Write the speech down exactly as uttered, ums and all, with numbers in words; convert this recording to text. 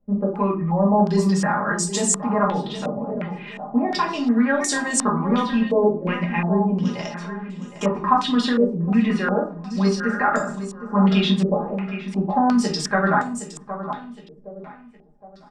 for quote normal business hours just to get a hold of someone. We are talking real service for real people whenever you need it. Get the customer service you deserve with Discover. Limitations apply. See terms at discover dot com.